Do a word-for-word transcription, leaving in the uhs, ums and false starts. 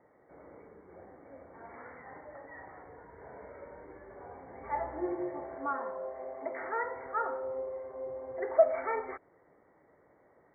It had a beautiful smile and a kind heart and a quick hand to